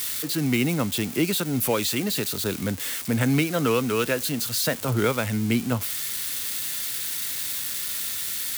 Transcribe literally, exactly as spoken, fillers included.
altid en mening om ting. Ikke sådan for at iscenesætte sig selv, men, men han mener noget om noget. Det er altid interessant at høre, hvad han mener.